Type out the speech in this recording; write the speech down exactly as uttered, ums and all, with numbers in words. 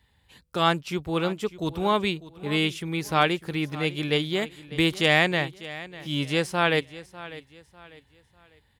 कांचीपुरम च कुतुआं बी रेशमी साड़ी खरीदने गी लेइयै बेचैन ऐ की जे साढ़े